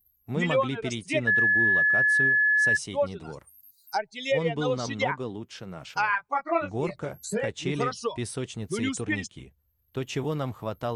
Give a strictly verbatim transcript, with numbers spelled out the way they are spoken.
Мы могли перейти на другую локацию, соседний двор. Он был намного лучше нашего. Горка, качели, песочницы и турники. То, чего нам хватало